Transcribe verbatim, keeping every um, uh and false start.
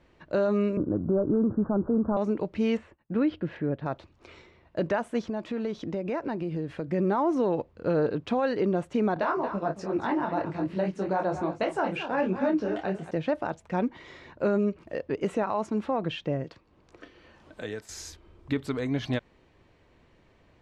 ähm, der irgendwie schon zehntausend O Ps durchgeführt hat. Dass sich natürlich der Gärtnergehilfe genauso äh, toll in das Thema Darmoperation einarbeiten kann, vielleicht sogar das noch besser beschreiben könnte, als es der Chefarzt kann, ähm, ist ja außen vor gestellt. Jetzt gibt es im Englischen ja